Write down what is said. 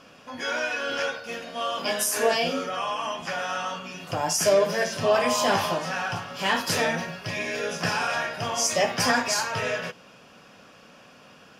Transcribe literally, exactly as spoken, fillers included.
And sway, crossover, quarter shuffle, half turn, step touch,